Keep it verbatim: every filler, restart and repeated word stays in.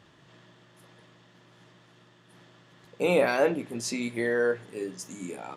And you can see here is the uh,